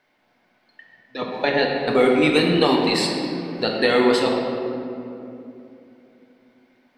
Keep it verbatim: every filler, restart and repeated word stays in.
The boy had never even noticed that there was a